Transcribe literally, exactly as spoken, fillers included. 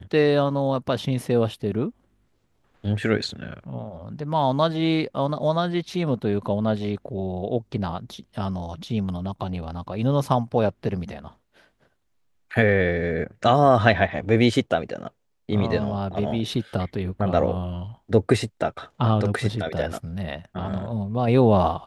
で、あの、やっぱり申請はしてる。面白いですね。うん。で、まあ、同じ、あの同じチームというか、同じ、こう、大きなチ、あの、チームの中には、なんか、犬の散歩をやってるみたいな。へえ。ああ、はいはいはい。ベビーシッターみたいな意味での、あーまあ、ベビーあの、シッターというなんだろか、う。ドッグシッターか。ああ、ドッグシッドッグシッターみたいな。ターですね。うん。あの、うんまあ、要は、